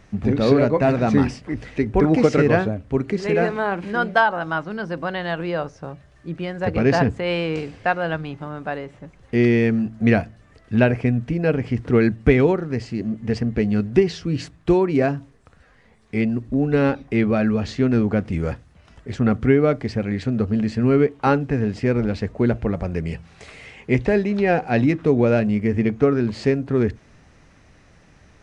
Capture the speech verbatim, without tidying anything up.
computadora tarda sí, más. Te, ¿Por, te qué otra será? Cosa. ¿Por qué será? No tarda más, uno se pone nervioso y piensa que tar, sí, tarda lo mismo, me parece. Eh, mira, la Argentina registró el peor des- desempeño de su historia en una evaluación educativa. Es una prueba que se realizó en dos mil diecinueve, antes del cierre de las escuelas por la pandemia. Está en línea Alieto Guadagni, que es director del Centro de